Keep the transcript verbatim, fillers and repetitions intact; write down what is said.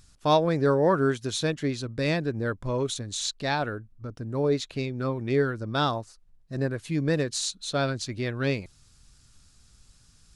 Following their orders, the sentries abandoned their posts and scattered, but the noise came no nearer the mouth, and in a few minutes silence again reigned.